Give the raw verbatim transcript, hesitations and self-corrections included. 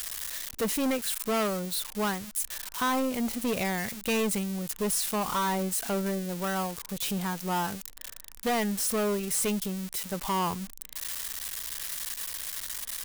The phoenix rose once, high into the air, gazing with wistful eyes over the world which he had loved, then slowly sinking to the palm.